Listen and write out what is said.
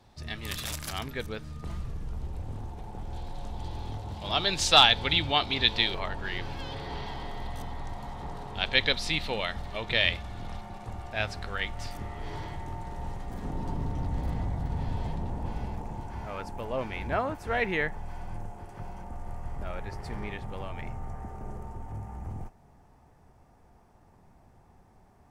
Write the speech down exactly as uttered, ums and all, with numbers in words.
Ammunition. No, I'm good with. Well, I'm inside. What do you want me to do, Hargreave? I picked up C four. Okay. That's great. Oh, it's below me. No, it's right here. No, it is two meters below me.